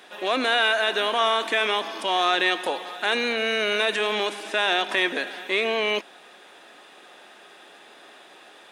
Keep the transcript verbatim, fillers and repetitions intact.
وما أدراك ما الطارق النجم الثاقب إن